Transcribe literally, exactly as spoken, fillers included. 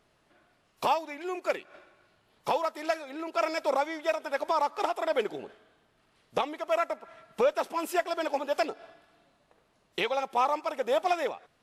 කවුද ඉල්ලුම් කරේ? කවුරුත් ඉල්ලුම් කරන්නේ නැතෝ රවි විජයරත්නට එකපාර අක්කර හතර ලැබෙන්නේ කොහොමද? ධම්මික පෙරට පර්චස් පන්සියයක් ලැබෙන්නේ කොහොමද එතන? ඒගොල්ලන්ගේ පාරම්පරික දේපල දේවා.